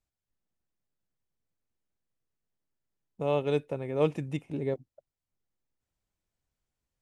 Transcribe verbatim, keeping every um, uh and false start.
اه غلطت انا كده، قلت اديك اللي جاب.